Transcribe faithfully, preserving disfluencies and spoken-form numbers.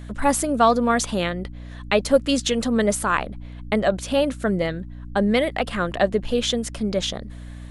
Pressing Valdemar's hand, I took these gentlemen aside, and obtained from them a minute account of the patient's condition.